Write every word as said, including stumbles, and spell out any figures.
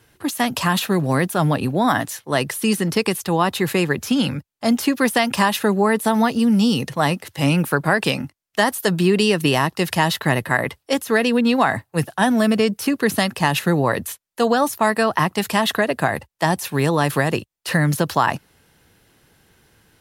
percent cash rewards on what you want, like season tickets to watch your favorite team, and two percent cash rewards on what you need, like paying for parking. That's the beauty of the Active Cash Credit Card. It's ready when you are, with unlimited two percent cash rewards. The Wells Fargo Active Cash Credit Card. That's real life ready. Terms apply.